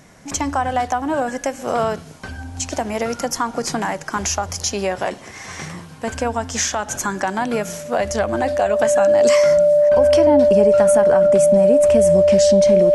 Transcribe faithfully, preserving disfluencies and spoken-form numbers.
Չեն կարել այդ ամենը, որովհետև չգիտեմ, երևի թե ցանկությունը այդքան շատ չի եղել։ Պետք է ուղղակի շատ ցանկանալ եւ այդ ժամանակ կարող ես անել։ Ովքեր են երիտասարդ արտիստներից քեզ ոգեշնչել